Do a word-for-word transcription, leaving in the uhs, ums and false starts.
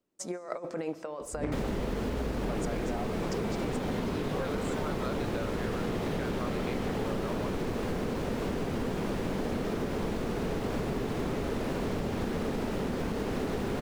Your opening thoughts. So